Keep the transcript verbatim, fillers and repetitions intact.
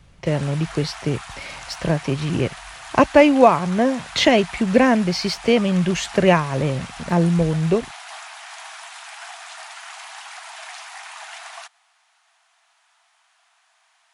all'interno di queste strategie. A Taiwan c'è il più grande sistema industriale al mondo.